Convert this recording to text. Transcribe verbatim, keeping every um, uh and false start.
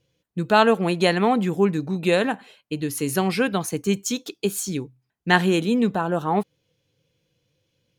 Nous parlerons également du rôle de Google et de ses enjeux dans cette éthique S E O. Marie-Éline nous parlera en